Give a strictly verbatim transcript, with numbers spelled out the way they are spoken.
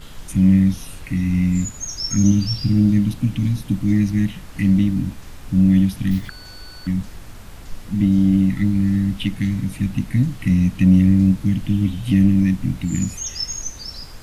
Sabes que algunos de los cultores tú puedes ver en vivo cómo ellos traen. Vi a una chica asiática que tenía un cuarto lleno de pinturas